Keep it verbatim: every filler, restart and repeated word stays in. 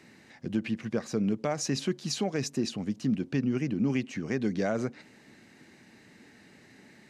Depuis, plus personne ne passe et ceux qui sont restés sont victimes de pénuries de nourriture et de gaz.